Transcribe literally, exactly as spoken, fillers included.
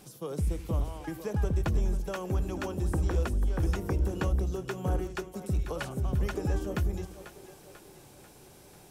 For a second, reflect on the things done when they want to see us. Believe it or not, the Lord married the pity us. Revelation finish.